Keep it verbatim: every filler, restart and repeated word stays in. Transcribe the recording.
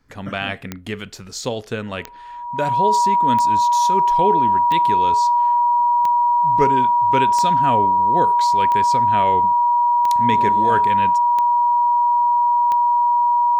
come back and give it to the Sultan. Like, that whole sequence is so totally ridiculous, but it but it somehow works. Like, they somehow make yeah, it work, yeah. and it's